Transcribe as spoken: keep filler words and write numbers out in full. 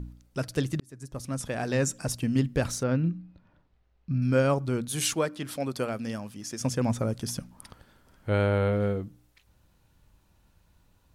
la totalité de ces dix personnes seraient à l'aise à ce que mille personnes meurent de, du choix qu'ils font de te ramener en vie? C'est essentiellement ça la question. Euh...